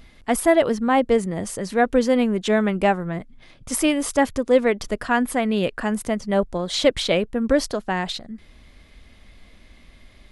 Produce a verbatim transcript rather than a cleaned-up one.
I said it was my business, as representing the German government, to see the stuff delivered to the consignee at Constantinople shipshape and Bristol fashion.